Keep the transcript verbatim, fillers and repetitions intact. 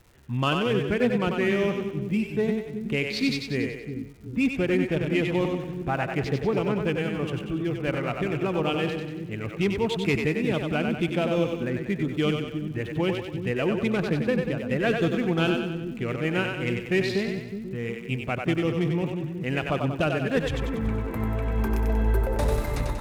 Manuel Pérez Mateos dice que existe diferentes riesgos para que se puedan mantener los estudios de relaciones laborales en los tiempos que tenía planificados la institución después de la última sentencia del Alto Tribunal que ordena el cese de impartir los mismos en la Facultad de Derecho.